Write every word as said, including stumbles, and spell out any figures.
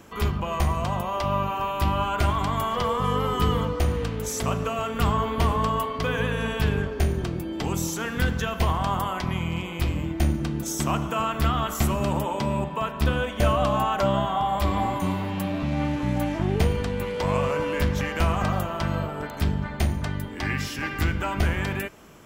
सदा नामा पे हुस्न जवानी सदा ना सोबत यारा बाल चिराग इश्क दा मेरे